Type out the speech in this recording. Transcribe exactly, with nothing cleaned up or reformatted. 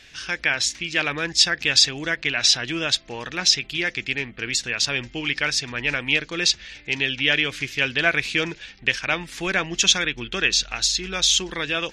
Castilla-La Mancha, que asegura que las ayudas por la sequía que tienen previsto, ya saben, publicarse mañana miércoles en el Diario Oficial de la Región dejarán fuera a muchos agricultores. Así lo ha subrayado